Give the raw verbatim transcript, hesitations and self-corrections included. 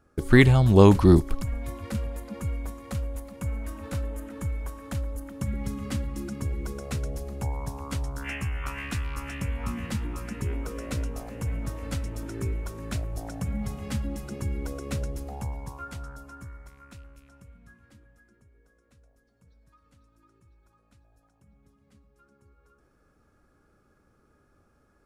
the Friedhelm Loewe Group.